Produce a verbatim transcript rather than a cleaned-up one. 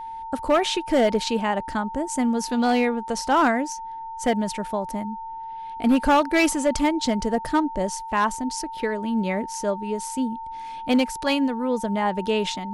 "Of course she could if she had a compass and was familiar with the stars," said Mister Fulton, and he called Grace's attention to the compass fastened securely near Sylvia's seat, and explained the rules of navigation.